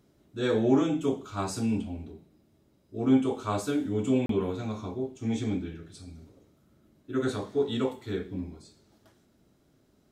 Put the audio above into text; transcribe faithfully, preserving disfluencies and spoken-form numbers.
내 오른쪽 가슴 정도, 오른쪽 가슴 요 정도라고 생각하고 중심은 늘 이렇게 잡는 거야. 이렇게 잡고 이렇게 보는 거지.